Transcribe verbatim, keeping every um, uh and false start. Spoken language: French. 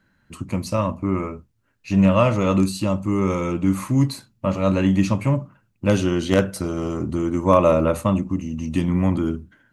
trucs comme ça, un peu euh, général. Je regarde aussi un peu euh, de foot. Enfin, je regarde la Ligue des Champions. Là, je- j'ai hâte euh, de, de voir la, la fin du coup du, du dénouement de